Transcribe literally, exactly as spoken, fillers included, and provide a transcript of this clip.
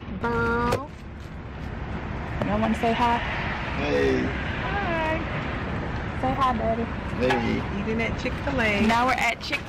Burl. Y'all want to say hi? Hey. Hi. Say hi, Daddy. Hey. Eating at Chick-fil-A. Now we're at Chick-fil-A.